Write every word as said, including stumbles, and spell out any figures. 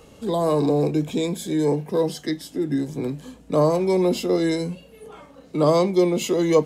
Live on the King C O CrossKick Studio film. Now I'm gonna show you. Now I'm gonna show you a